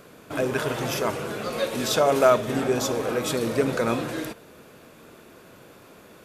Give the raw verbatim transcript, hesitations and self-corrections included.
ay rëq-rëq yu am incha allah bu ñu weesoo élection yi jëm kanam